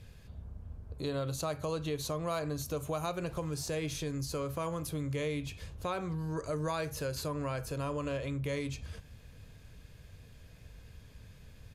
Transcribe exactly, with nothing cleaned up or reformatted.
you know, the psychology of songwriting and stuff. We're having a conversation, so if I want to engage, if I'm a writer, songwriter, and I want to engage